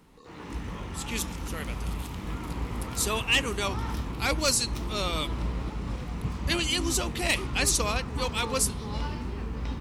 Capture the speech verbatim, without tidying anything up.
Excuse me. Sorry about that. So, I don't know. I wasn't... Uh, it, was, it was okay. I saw it. You know, I wasn't...